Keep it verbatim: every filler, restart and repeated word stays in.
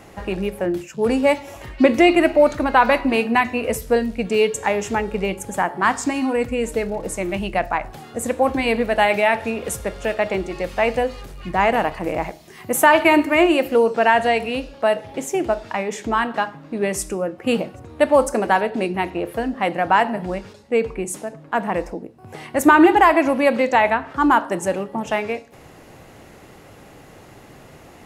की भी फिल्म छोड़ी है। मिड डे की रिपोर्ट के मुताबिक मेघना की इस फिल्म की डेट्स आयुष्मान की डेट्स के साथ मैच नहीं हो रही थी, इसलिए वो इसे नहीं कर पाए। इस रिपोर्ट में यह भी बताया गया कि इस पिक्चर का टेंटेटिव टाइटल दायरा रखा गया है। इस साल के अंत में ये फ्लोर पर आ जाएगी, पर इसी वक्त आयुष्मान का यूएस टूर भी है। रिपोर्ट्स के मुताबिक मेघना की फिल्म हैदराबाद में हुए रेप केस पर आधारित होगी। इस मामले पर आगे जो भी अपडेट आएगा हम आप तक जरूर पहुंचाएंगे।